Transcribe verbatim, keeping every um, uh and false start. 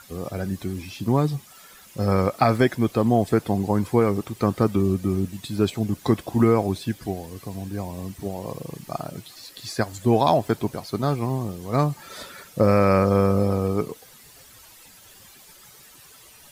euh, à la mythologie chinoise, euh, avec notamment en fait encore une fois euh, tout un tas de, de d'utilisation de codes couleurs aussi pour euh, comment dire pour euh, bah, qui, qui servent d'aura en fait au personnage, hein, euh, voilà. Euh,